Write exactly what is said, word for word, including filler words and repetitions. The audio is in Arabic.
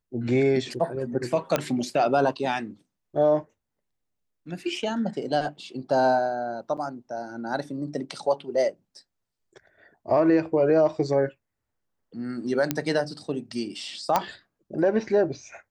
والجيش بتفكر والحاجات دي. بتفكر في مستقبلك يعني. اه. مفيش يا عم، ما تقلقش انت. طبعا انت، انا عارف ان انت ليك اخوات ولاد. اه، ليا اخويا، ليا اخ صغير. مم، يبقى انت كده هتدخل الجيش صح؟ لابس لابس.